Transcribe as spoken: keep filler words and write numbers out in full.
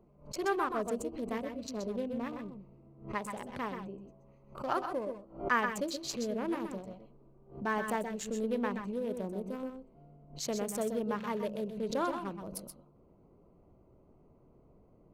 چرا مغازه پدر بیچاره من؟ حسن خندید. کاکو، ارتش چرا نداره؟ بعد از نشونه مهدی رو ادامه داد. شناسایی محل انفجار هم با تو.